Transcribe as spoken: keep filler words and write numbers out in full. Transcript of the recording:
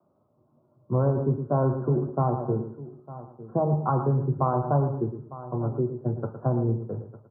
Moebius very short-sighted. Can't identify faces from a distance of ten meters.